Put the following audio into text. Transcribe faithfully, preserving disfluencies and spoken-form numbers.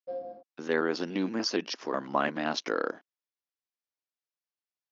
There is a new message for my master.